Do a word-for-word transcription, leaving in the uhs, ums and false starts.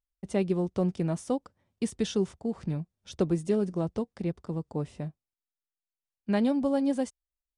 Протягивал тонкий носок и спешил в кухню, чтобы сделать глоток крепкого кофе. На нем была не застегнута